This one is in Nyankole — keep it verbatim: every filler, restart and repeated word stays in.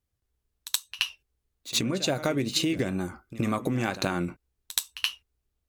Kimwe kya kabiri ky'igana ni makumi ataano.